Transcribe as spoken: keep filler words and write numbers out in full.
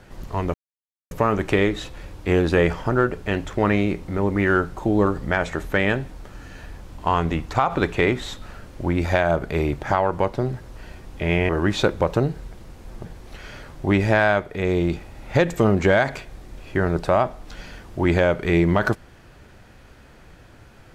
On the front of the case is a one hundred twenty millimeter cooler master fan. On the top of the case we have a power button and a reset button. We have a headphone jack here on the top. We have a microphone